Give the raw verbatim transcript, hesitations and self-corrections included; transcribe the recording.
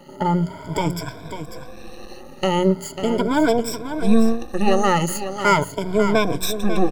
um, data. And in the moment you realize how and you manage to do